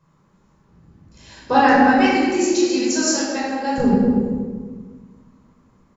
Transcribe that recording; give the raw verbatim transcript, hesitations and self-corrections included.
парад победы в тысяча девятьсот сорок пятом году